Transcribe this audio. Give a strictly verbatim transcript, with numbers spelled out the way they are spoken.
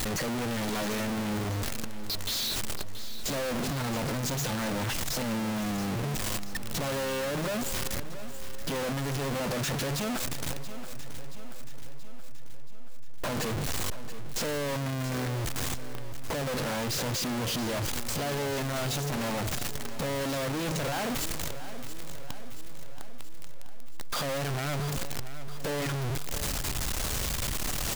Pensé ayer en la de la de no, la prensa está nueva en la de Orba, que realmente tiene como por fecha. Ok. Um, ¿Cuál otra? Esta sí viejilla. La de no, esa está nueva. Eh, la volví a cerrar. Joder, man. Eh,